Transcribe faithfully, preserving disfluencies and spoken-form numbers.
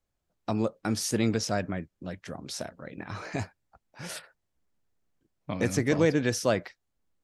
I'm I'm sitting beside my like drum set right now. Oh, it's a good awesome way to just like